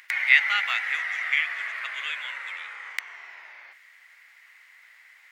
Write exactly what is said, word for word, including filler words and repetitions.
এটা বাঘেও গাখীৰ গৰু খাবলৈ মন কৰি